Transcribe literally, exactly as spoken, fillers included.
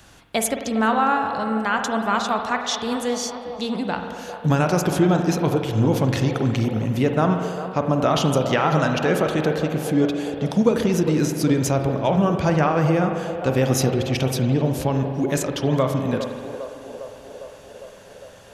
Es gibt die Mauer, NATO und Warschauer Pakt stehen sich gegenüber. Und man hat das Gefühl, man ist auch wirklich nur von Krieg umgeben. In Vietnam hat man da schon seit Jahren einen Stellvertreterkrieg geführt. Die Kuba-Krise, die ist zu dem Zeitpunkt auch noch ein paar Jahre her. Da wäre es ja durch die Stationierung von U S-Atomwaffen in der